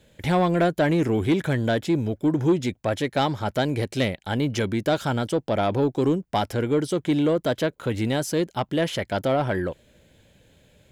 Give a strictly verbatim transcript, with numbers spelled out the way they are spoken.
मेळठ्यां वांगडा तांणी रोहिलखंडाची मुकुटभूंय जिखपाचें काम हातांत घेतलें आनी जबिता खानाचो पराभव करून पाथरगडचो किल्लो ताच्या खजिन्यासयत आपल्या शेकातळा हाडलो.